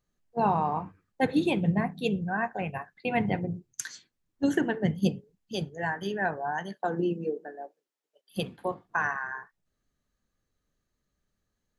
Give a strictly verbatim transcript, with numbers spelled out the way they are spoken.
หรอแต่พี่เห็นมันน่ากินมากเลยนะที่มันจะเป็นรู้สึกมันเหมือนเห็นเห็นเวลาที่แบบว่าที่เขารีวิวกันแล้วเห็นพวกปลา